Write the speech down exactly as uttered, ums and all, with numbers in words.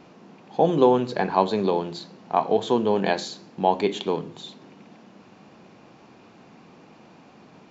home loans and housing loans are also known as mortgage loans